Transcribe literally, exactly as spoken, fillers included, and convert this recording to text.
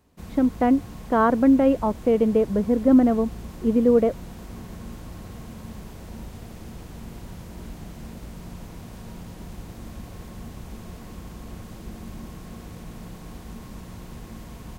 ലക്ഷം ton carbon dye ഓക്സൈഡിന്റെ ബഹിർഗമനവും ഇതിലൂടെ